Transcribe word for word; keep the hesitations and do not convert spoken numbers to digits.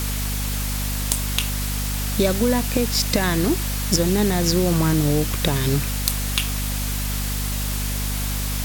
yagulako ekitaano zonna naziwa omwana owokutaano.